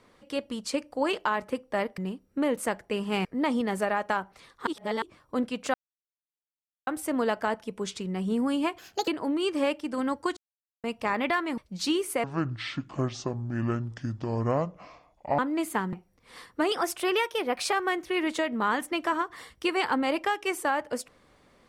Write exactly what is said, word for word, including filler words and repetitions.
के पीछे कोई आर्थिक तर्क ने मिल सकते हैं नहीं नजर आता। उनकी ट्रंप से मुलाकात की पुष्टि नहीं हुई है, लेकिन उम्मीद है कि दोनों कुछ में कनाडा में जी सेवन शिखर सम्मेलन के दौरान आमने सामने। वहीं ऑस्ट्रेलिया के रक्षा मंत्री रिचर्ड मार्ल्स ने कहा कि वे अमेरिका के साथ